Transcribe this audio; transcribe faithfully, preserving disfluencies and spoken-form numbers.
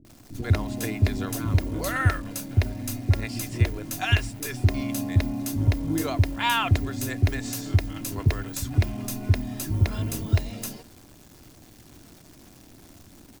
Been on stages around the world, and she's here with us this evening. We are proud to present Miss Roberta Sweet. Run away.